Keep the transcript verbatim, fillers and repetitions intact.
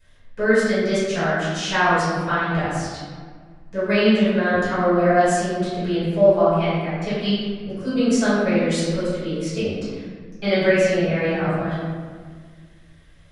burst and discharged showers of fine dust. The range of Mount Tarawera seemed to be in full volcanic activity, including some craters supposed to be extinct, and embracing an area of